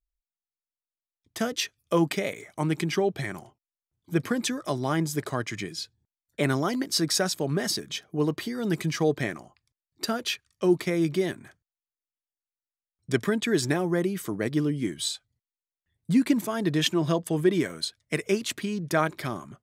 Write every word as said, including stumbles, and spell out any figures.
Touch OK on the control panel. The printer aligns the cartridges. An alignment successful message will appear on the control panel. Touch OK again. The printer is now ready for regular use. You can find additional helpful videos at H P dot com.